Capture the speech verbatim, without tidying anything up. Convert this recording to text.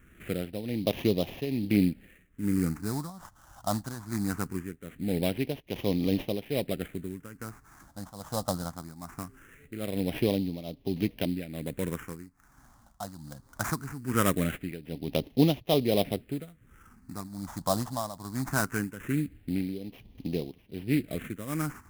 però es veu una inversió de cent vint milions d'euros amb tres línies de projectes molt bàsiques, que són la instal·lació de plaques fotovoltaiques, la instal·lació de calderes de biomassa i la renovació de l'enllumenat públic canviant el vapor de sodi a llum L E D. Això què suposarà quan estigui executat? Un estalvi a la factura del municipalisme de la província de trenta-cinc milions d'euros. És a dir, els ciutadans